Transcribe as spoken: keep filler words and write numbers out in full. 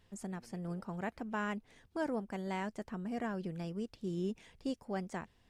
สนับสนุนของรัฐบาลเมื่อรวมกันแล้วจะทำให้เราอยู่ในวิถีที่ควรจะ